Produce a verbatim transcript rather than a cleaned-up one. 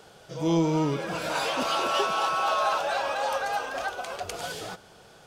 بود